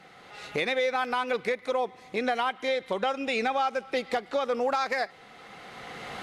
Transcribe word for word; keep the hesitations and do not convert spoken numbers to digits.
எனவேதான் நாங்கள் கேட்கிறோம், இந்த நாட்டிலே தொடர்ந்து இனவாதத்தை கக்குவதனூடாக